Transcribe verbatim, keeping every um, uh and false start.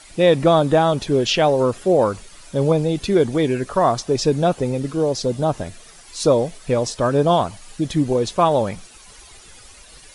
They had gone down to a shallower ford, and when they two had waded across, they said nothing, and the girl said nothing. So Hale started on, the two boys following.